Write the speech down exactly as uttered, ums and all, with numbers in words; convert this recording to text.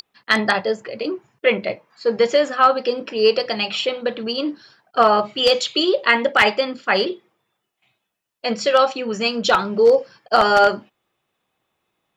and that is getting printed. So this is how we can create a connection between uh, P H P and the Python file instead of using Django. Uh,